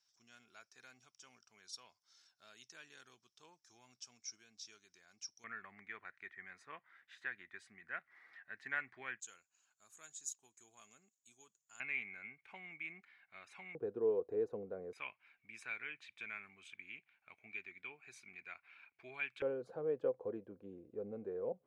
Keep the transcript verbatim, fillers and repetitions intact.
구 년 라테란 협정을 통해서 이탈리아로부터 교황청 주변 지역에 대한 주권을 넘겨받게 되면서 시작이 됐습니다. 지난 부활절 프란치스코 교황은 이곳 안에 있는 텅 빈 성 베드로 대성당에서 미사를 집전하는 모습이 공개되기도 했습니다. 부활절 사회적 거리두기였는데요.